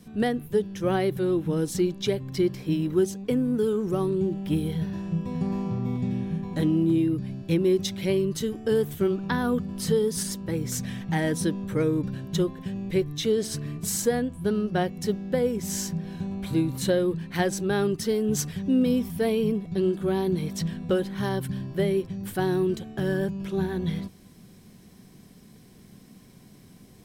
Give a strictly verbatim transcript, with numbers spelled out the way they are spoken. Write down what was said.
meant the driver was ejected, he was in the wrong gear. A new image came to Earth from outer space as a probe took pictures, sent them back to base. Pluto has mountains, methane and granite, but have they found a planet?